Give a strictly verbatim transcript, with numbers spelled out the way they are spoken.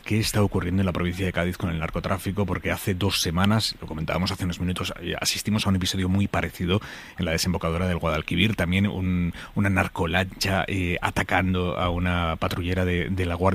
¿Qué está ocurriendo en la provincia de Cádiz con el narcotráfico? Porque hace dos semanas, lo comentábamos hace unos minutos, asistimos a un episodio muy parecido en la desembocadura del Guadalquivir, también un, una narcolancha eh, atacando a una patrullera de, de la Guardia